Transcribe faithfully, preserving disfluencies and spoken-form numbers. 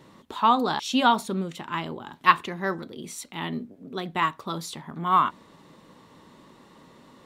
Paula, she also moved to Iowa after her release and like back close to her mom.